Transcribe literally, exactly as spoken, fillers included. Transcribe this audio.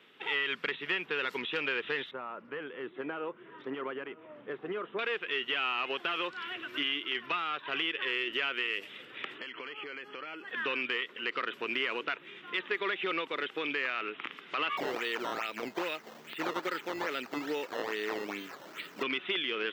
El presidente de la Comisión de Defensa del eh, Senado, señor Ballarí. El señor Suárez eh, ya ha votado y, y va a salir eh, ya de el colegio electoral donde le correspondía votar. Este colegio no corresponde al Palacio de la Moncloa, sino que corresponde al antiguo eh, domicilio del